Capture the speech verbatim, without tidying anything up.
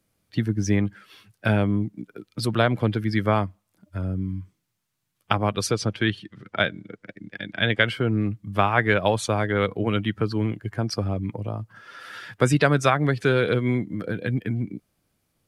gesehen ähm, so bleiben konnte, wie sie war. Ähm, aber das ist jetzt natürlich ein, ein, eine ganz schön vage Aussage, ohne die Person gekannt zu haben. Oder was ich damit sagen möchte, ähm, in, in,